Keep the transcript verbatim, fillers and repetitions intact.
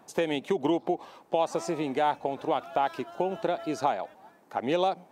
Temem que o grupo possa se vingar contra um ataque contra Israel. Camila?